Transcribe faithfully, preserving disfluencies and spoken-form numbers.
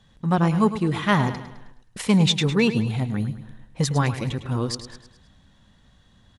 But I hope you had finished your reading, Henry, his wife interposed.